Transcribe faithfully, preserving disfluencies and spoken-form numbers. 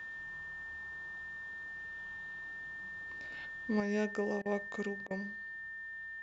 моя голова кругом